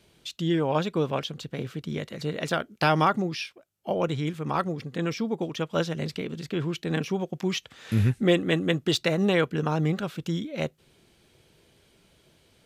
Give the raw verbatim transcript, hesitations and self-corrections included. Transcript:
de er jo også gået voldsomt tilbage, fordi at, altså, altså, der er jo markmus over det hele, for markmusen, den er jo super god til at brede sig i landskabet, det skal vi huske, den er jo super robust, mm-hmm. men, men, men bestanden er jo blevet meget mindre, fordi at